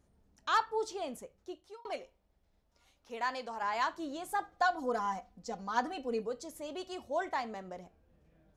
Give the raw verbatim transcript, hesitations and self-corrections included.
आप पूछिए इनसे कि क्यों मिले। खेड़ा ने दोहराया कि यह सब तब हो रहा है जब माधवीपुरी बुच्च सेबी की होल टाइम मेंबर है।